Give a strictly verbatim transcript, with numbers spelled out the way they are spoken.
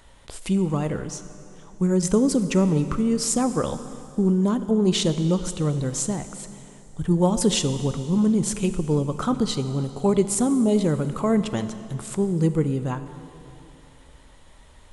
few writers, whereas those of Germany produced several who not only shed luster on their sex, but who also showed what a woman is capable of accomplishing when accorded some measure of encouragement and full liberty of action.